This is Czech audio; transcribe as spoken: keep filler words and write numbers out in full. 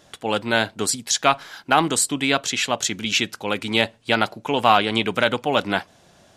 Odpoledne do zítřka nám do studia přišla přiblížit kolegyně Jana Kuklová. Jani, dobré dopoledne.